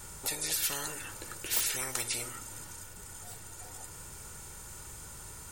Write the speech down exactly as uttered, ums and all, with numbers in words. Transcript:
Take this phone to film with him.